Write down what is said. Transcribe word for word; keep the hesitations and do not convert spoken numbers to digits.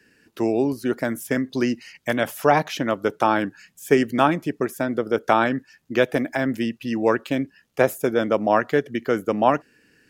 tools, you can simply, in a fraction of the time, save ninety percent of the time, get an M V P working, tested in the market, because the market